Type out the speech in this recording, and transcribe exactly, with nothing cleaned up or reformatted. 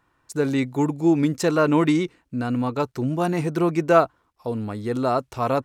ದಲ್ಲಿ ಗುಡ್ಗು ಮಿಂಚೆಲ್ಲ ನೋಡಿ ನನ್ ಮಗ ತುಂಬಾನೇ ಹೆದ್ರೋಗಿದ್ದ, ಅವ್ನ್ ಮೈಯೆಲ್ಲ ಥರ